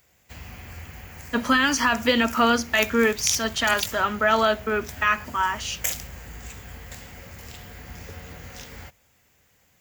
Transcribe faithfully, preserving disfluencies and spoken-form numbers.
The plans have been opposed by groups such as the umbrella group Backlash.